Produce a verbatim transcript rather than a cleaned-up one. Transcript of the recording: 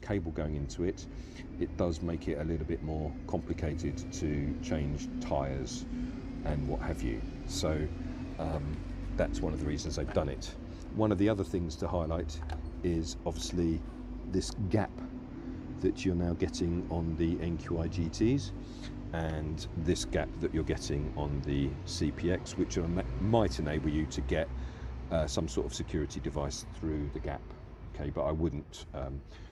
cable going into it, it does make it a little bit more complicated to change tyres and what have you. So um, that's one of the reasons they've done it. One of the other things to highlight is obviously this gap that you're now getting on the N Q I G Ts and this gap that you're getting on the C P X, which might enable you to get uh, some sort of security device through the gap. Okay, but I wouldn't um,